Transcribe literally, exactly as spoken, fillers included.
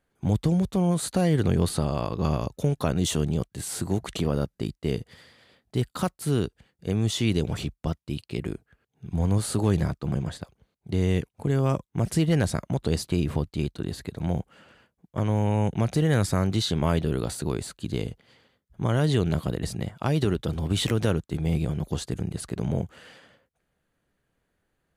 元々のスタイルの良さが今回の衣装によってすごく際立っていて、で、かつ エムシー でも引っ張っていける。ものすごいなと思いました。で、これは松井玲奈さん、元 エスティーイーフォーティーエイト ですけども、あのー、松井玲奈さん自身もアイドルがすごい好きで、まあラジオの中でですね、アイドルとは伸びしろであるっていう名言を残してるんですけども、